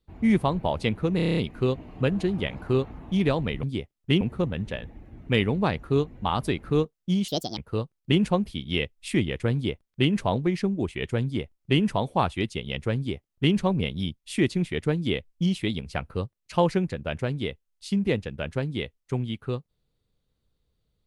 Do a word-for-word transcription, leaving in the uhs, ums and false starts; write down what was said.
预防保健科、内科、门诊眼科、医疗美容业、临床科门诊、美容外科、麻醉科、医学检验科、临床体液血液专业、临床微生物学专业、临床化学检验专业、临床免疫血清学专业、医学影像科、超声诊断专业、心电诊断专业、中医科。